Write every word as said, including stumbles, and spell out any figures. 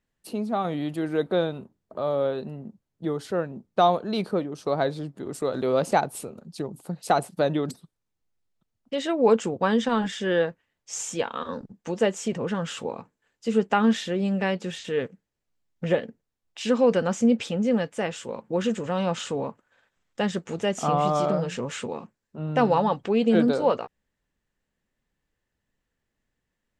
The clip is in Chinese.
倾向于就是更呃，嗯有事儿你当立刻就说，还是比如说留到下次呢？这种翻下次翻旧账。其实我主观上是想不在气头上说，就是当时应该就是忍，之后等到心情平静了再说。我是主张要说，但是不在情绪激动的啊，时候说，但往嗯，往不一定是的，能做到。